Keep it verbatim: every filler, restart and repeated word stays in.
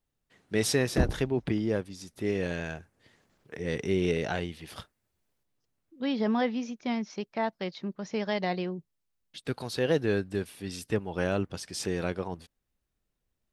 Mais c'est, c'est un très beau pays à visiter euh, et, et à y vivre. Oui, j'aimerais visiter un de ces quatre et tu me conseillerais d'aller où? Je te conseillerais de, de visiter Montréal parce que c'est la grande